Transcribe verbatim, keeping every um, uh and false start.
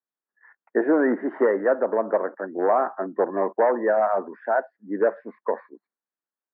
És un edifici aïllat de planta rectangular entorn al qual hi ha adossats diversos cossos.